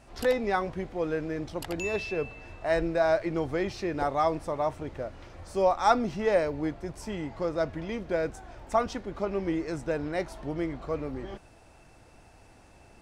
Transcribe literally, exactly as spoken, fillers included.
train young people in entrepreneurship and uh, innovation around South Africa. So I'm here with the T because I believe that township economy is the next booming economy.